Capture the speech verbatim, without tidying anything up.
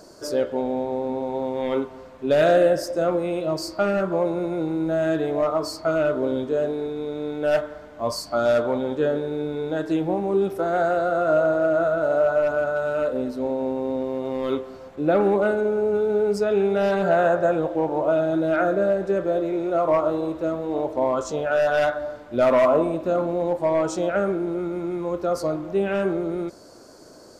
لا يستوي أصحاب النار وأصحاب الجنة أصحاب الجنة هم الفائزون لو أنزلنا هذا القرآن على جبل لرأيته خاشعا لرأيته خاشعا متصدعا